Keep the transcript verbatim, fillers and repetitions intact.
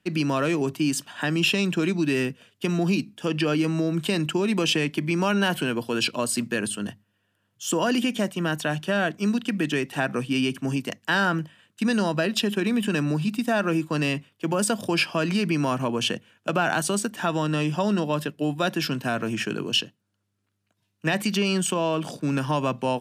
بیمارای اوتیسم همیشه اینطوری بوده که محیط تا جای ممکن طوری باشه که بیمار نتونه به خودش آسیب برسونه. سوالی که کتی مطرح کرد این بود که به جای طراحی یک محیط امن، تیم نوآوری چطوری میتونه محیطی طراحی کنه که باعث خوشحالی بیمارها باشه و بر اساس توانایی‌ها و نقاط قوتشون طراحی شده باشه. نتیجه این سوال خونه‌ها و باغ